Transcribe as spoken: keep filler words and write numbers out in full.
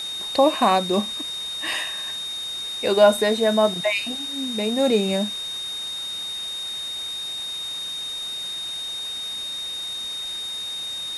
Torrado. Eu gosto da gema bem, bem durinha.